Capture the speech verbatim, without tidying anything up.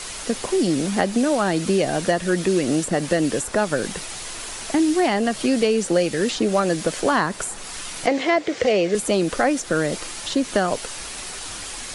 The queen had no idea that her doings had been discovered. And when, a few days later, she wanted the flax, and had to pay the same price for it, she felt